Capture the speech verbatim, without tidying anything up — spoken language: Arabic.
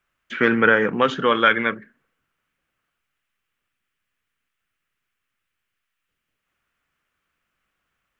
في المراية مصري ولا أجنبي؟